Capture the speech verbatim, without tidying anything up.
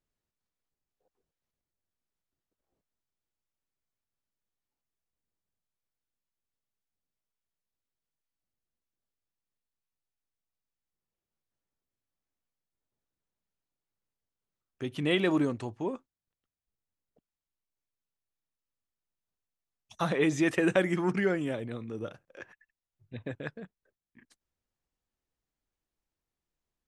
Peki neyle vuruyorsun topu? Ha, eziyet eder gibi vuruyorsun yani onda da.